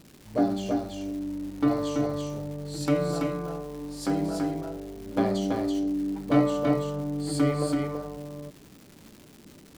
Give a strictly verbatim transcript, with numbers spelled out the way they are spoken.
baixo, baixo, baixo, baixo, cima, cima, cima, baixo, baixo, baixo, baixo, cima, cima.